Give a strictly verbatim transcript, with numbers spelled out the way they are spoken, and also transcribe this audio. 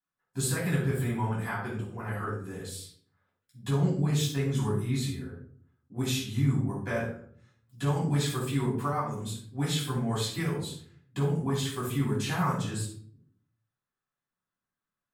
The second epiphany moment happened when I heard this. Don't wish things were easier. Wish you were better. Don't wish for fewer problems. Wish for more skills. Don't wish for fewer challenges.